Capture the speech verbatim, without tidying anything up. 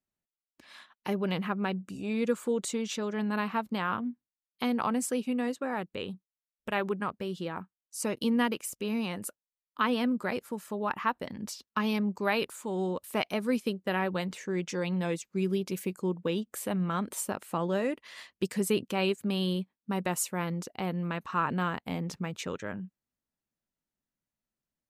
I wouldn't have my beautiful two children that I have now. And honestly, who knows where I'd be? But I would not be here. So in that experience, I am grateful for what happened. I am grateful for everything that I went through during those really difficult weeks and months that followed, because it gave me my best friend and my partner and my children.